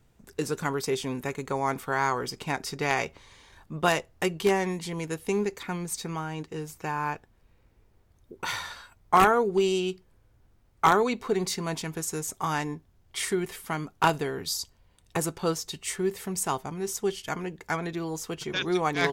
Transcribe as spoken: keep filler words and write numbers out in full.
is a conversation that could go on for hours. It can't today. But again, Jimmy, the thing that comes to mind is that are we are we putting too much emphasis on truth from others as opposed to truth from self? I'm going to switch. I'm going to I'm going to do a little switcharoo on you.